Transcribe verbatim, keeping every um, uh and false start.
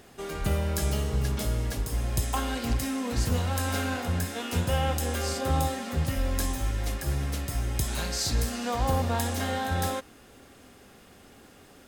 Know by now